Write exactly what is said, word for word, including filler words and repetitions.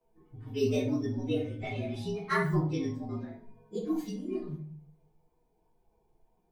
Vous pouvez également demander à préparer la machine avant qu'elle ne tourne en panne. Et pour finir,